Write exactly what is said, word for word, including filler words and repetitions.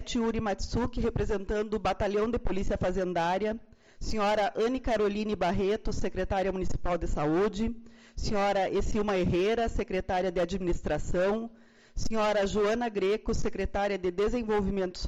Yuri Matsuki, representando o Batalhão de Polícia Fazendária, senhora Anne Caroline Barreto, secretária municipal de Saúde, senhora Essilma Herrera, secretária de Administração, senhora Joana Greco, secretária de Desenvolvimento